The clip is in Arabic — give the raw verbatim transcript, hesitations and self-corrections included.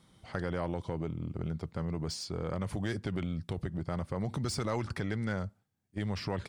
حاجه ليها علاقه باللي انت بتعمله، بس انا فوجئت بالتوبيك بتاعنا. فممكن بس الاول تكلمنا ايه مشروع